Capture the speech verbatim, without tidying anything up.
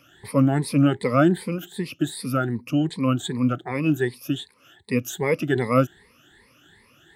Von neunzehnhundertdreiundfünfzig bis zu seinem Tod neunzehnhunderteinundsechzig der zweite General